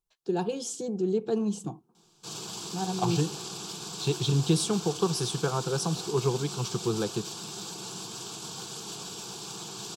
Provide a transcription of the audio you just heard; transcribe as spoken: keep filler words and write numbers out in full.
de la réussite, de l'épanouissement. Voilà mon Alors, j'ai, message. j'ai, j'ai une question pour toi, parce que c'est super intéressant, parce qu'aujourd'hui, quand je te pose la question,